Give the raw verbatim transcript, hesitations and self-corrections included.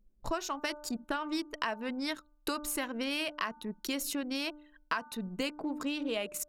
proche en fait qui t'invite à venir t'observer, à te questionner, à te découvrir et à expérimenter